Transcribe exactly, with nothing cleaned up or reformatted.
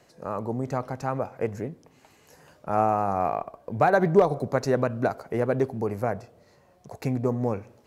uh, gomuyita Katamba Edrin uh, balabiddwako ku party ya Bad Black eyabadde ku Boulevard ku Kingdom Mall